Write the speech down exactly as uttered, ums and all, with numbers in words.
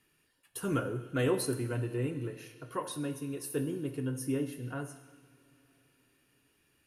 Tummo may also be rendered in English, approximating its phonemic enunciation as